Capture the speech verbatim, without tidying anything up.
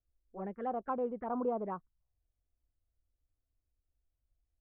உனக்கெல்லாம் ரெக்கார்டு எழுதி தர முடியாதுடா.